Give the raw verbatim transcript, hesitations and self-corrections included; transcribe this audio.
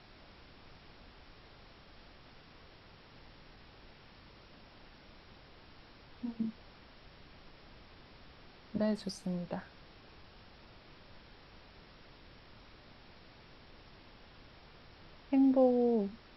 음. 네, 좋습니다. 행복.